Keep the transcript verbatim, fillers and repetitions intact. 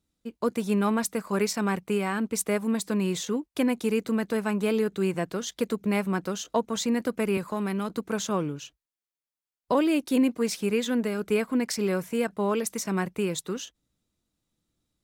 ότι γινόμαστε χωρίς αμαρτία αν πιστεύουμε στον Ιησού και να κηρύττουμε το Ευαγγέλιο του ύδατος και του πνεύματος όπως είναι το περιεχόμενό του προς όλους. Όλοι εκείνοι που ισχυρίζονται ότι έχουν εξηλαιωθεί από όλες τις αμαρτίες τους,